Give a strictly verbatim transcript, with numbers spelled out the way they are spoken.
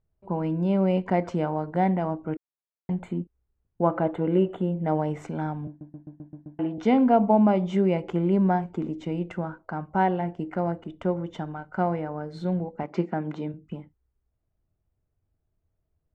kwa wenyewe kati ya Waganda wa Protestanti, Wakatoliki na Waislamu. Alijenga boma juu ya kilima kilichoitwa Kampala, kikawa kitovu cha makao ya wazungu katika mji mpya.